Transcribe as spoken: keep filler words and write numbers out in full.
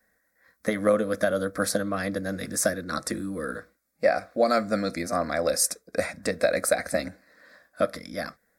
they wrote it with that other person in mind and then they decided not to, or... Yeah, one of the movies on my list did that exact thing. Okay, yeah.